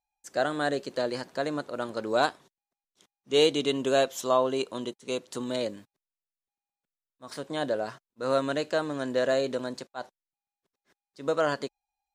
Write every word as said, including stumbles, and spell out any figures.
Sekarang mari kita lihat kalimat orang kedua. They didn't drive slowly on the trip to Maine. Maksudnya adalah bahwa mereka mengendarai dengan cepat. Coba perhatikan